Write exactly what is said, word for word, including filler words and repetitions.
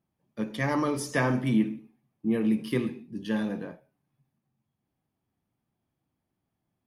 A camel stampede nearly killed the janitor.